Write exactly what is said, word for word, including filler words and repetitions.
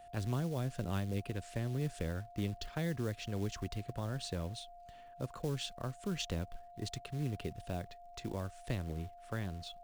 As my wife and I make it a family affair, the entire direction in which we take upon ourselves, of course, our first step is to communicate the fact to our family friends.